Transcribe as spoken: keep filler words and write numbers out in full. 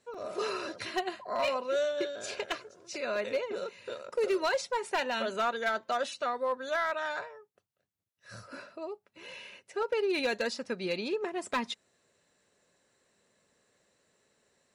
آره چقدر جالب. کدوماش مثلا؟ بذار یادداشتامو بیارم. خب تو بری یادداشتتو بیاری، من از بچه